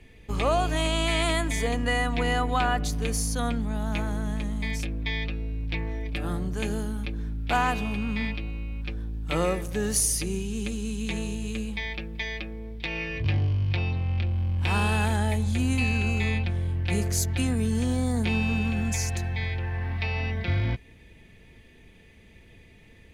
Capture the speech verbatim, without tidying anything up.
Hold hands and then we'll watch the sunrise from the bottom of the sea. Are you experienced?